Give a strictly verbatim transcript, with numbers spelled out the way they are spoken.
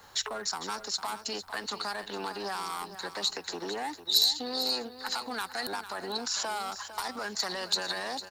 școli sau în alte spații pentru care primăria plătește chirie și fac un apel la părinți să aibă înțelegere